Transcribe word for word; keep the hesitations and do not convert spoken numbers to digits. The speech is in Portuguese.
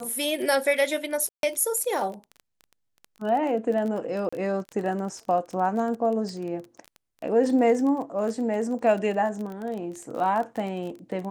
vi, na verdade, eu vi na sua rede social. É, eu tirando, eu, eu tirando as fotos lá na oncologia. Hoje mesmo, hoje mesmo, que é o Dia das Mães, lá tem, teve uma